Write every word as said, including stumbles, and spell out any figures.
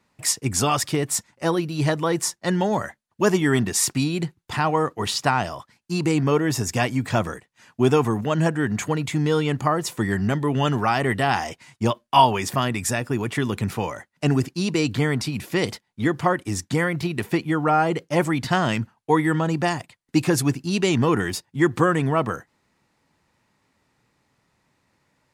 exhaust kits, L E D headlights, and more. Whether you're into speed, power, or style, eBay Motors has got you covered. With over one hundred twenty-two million parts for your number one ride or die, you'll always find exactly what you're looking for. And with eBay Guaranteed Fit, your part is guaranteed to fit your ride every time or your money back. Because with eBay Motors, you're burning rubber,